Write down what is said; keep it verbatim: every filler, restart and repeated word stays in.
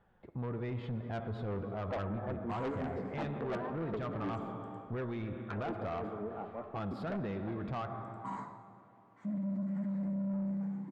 motivation episode of our weekly podcast. And we're really jumping off where we left off. On Sunday, we were talking...